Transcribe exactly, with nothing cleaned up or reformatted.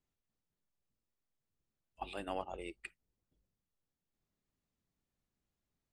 الله ينور عليك.